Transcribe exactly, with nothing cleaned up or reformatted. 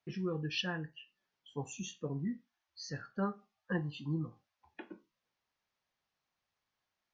Les joueurs de Schalke sont suspendus, certains indéfiniment.